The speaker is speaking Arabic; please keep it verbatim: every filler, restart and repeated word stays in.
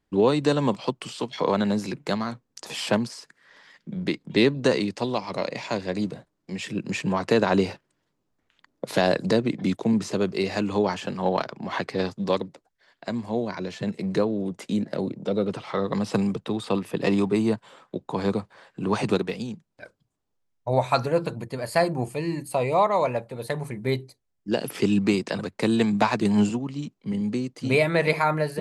الواي ده لما بحطه الصبح وانا نازل الجامعة في الشمس، بي- بيبدأ يطلع رائحة غريبة مش ال- مش المعتاد عليها. فده بي- بيكون بسبب ايه؟ هل هو عشان هو محاكاة ضرب، ام هو علشان الجو تقيل قوي؟ درجة الحرارة مثلا بتوصل في القليوبية والقاهرة ل واحد وأربعين. هو حضرتك بتبقى سايبه في السيارة ولا بتبقى سايبه في البيت؟ لا، في البيت. انا بتكلم بعد نزولي من بيتي. بيعمل ريحة عاملة